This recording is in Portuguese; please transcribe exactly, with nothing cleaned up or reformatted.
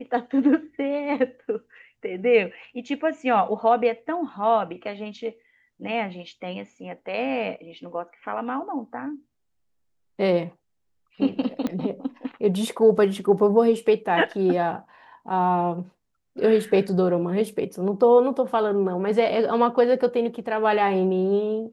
e tá tudo certo, entendeu? E tipo assim, ó, o hobby é tão hobby que a gente, né, a gente tem assim até, a gente não gosta que fala mal não, tá? É. Eu, desculpa, desculpa, eu vou respeitar aqui a, a... Eu respeito o Dorama, respeito. Não tô, não tô falando não, mas é, é uma coisa que eu tenho que trabalhar em mim